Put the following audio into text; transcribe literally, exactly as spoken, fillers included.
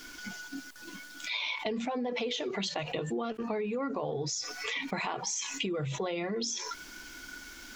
And from the patient perspective, what are your goals? Perhaps fewer flares,